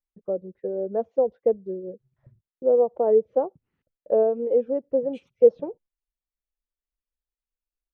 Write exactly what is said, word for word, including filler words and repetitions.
Quoi, donc heu, merci en tout cas de de m'avoir parlé de ça. Hem et je voulais te poser une petite question.